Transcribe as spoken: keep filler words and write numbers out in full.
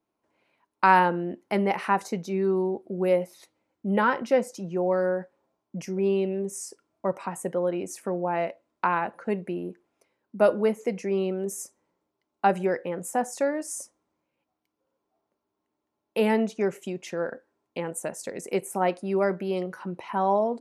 um, and that have to do with not just your dreams or possibilities for what uh, could be, but with the dreams of your ancestors and your future ancestors. It's like you are being compelled